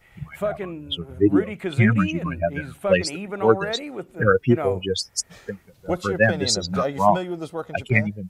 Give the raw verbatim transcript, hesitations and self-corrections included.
fucking sort of Rudy Kazootie, and he's fucking even already with the, there are people you know, just think that what's your opinion of, are you familiar with this work in Japan? Even,